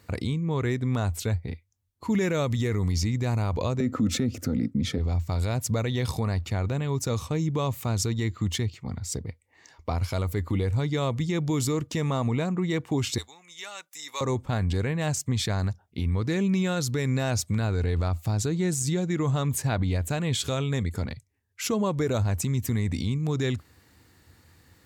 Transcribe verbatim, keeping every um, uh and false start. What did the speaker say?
این مورد مطرحه. کولر آبی رومیزی در ابعاد کوچک تولید میشه و فقط برای خنک کردن اتاق‌هایی با فضای کوچک مناسبه. برخلاف کولرهای آبی بزرگ که معمولاً روی پشت بوم یا دیوار و پنجره نصب میشن، این مدل نیاز به نصب نداره و فضای زیادی رو هم طبیعتاً اشغال نمیکنه. شما به راحتی میتونید این مدل